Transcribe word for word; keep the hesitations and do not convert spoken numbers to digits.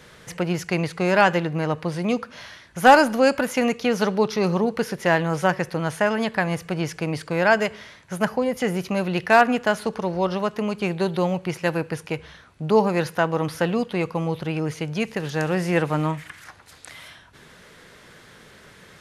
З Подільської міської ради Людмила Пузенюк. Зараз двоє працівників з робочої групи соціального захисту населення Кам'янець-Подільської міської ради знаходяться з дітьми в лікарні та супроводжуватимуть їх додому після виписки. Договір з табором «Салют», у якому отруїлися діти, вже розірвано.